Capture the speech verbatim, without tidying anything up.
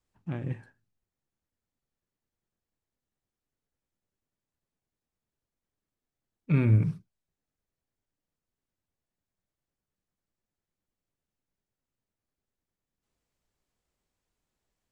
哎，嗯，